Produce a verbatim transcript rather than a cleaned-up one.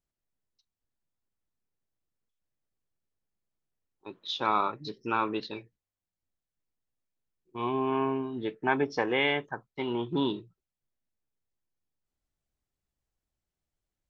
अच्छा, जितना भी चले। हम्म जितना भी चले, थकते नहीं।